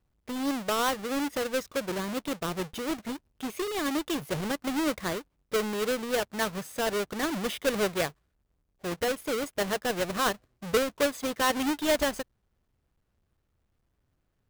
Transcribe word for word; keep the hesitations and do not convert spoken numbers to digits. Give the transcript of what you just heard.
तीन बार room service को बुलाने के बावजूद भी किसी ने आने की जहमत नहीं उठाई तो मेरे लिए अपना गुस्सा रोकना मुश्किल हो गया। होटल से इस तरह का व्यवहार बिल्कुल स्वीकार नहीं किया जा सकता।